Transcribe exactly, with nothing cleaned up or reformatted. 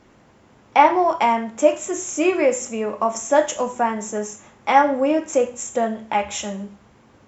M O M takes a serious view of such offences and will take stern action.